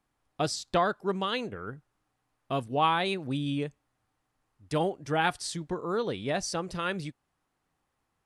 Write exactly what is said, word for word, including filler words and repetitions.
a stark reminder of why we don't draft super early. Yes, sometimes you